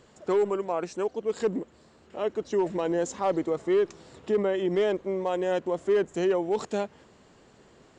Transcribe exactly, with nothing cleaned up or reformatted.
تو هما ما عرفش نوقف الخدمه. هاك تشوف معناها صحابي توفيت كيما ايمان معناها توفيت هي واختها